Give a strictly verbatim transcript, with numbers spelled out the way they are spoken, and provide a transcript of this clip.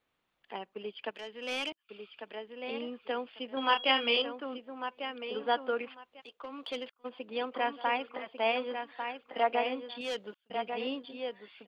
É, política brasileira, política brasileira. Então fiz um mapeamento, então, fiz um mapeamento dos atores e como que eles conseguiam traçar estratégias para a garantia do subsídio